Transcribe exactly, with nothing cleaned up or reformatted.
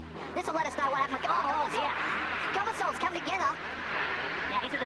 This will let us know what happened. Oh, oh, yeah. Gomer souls come together. Now into the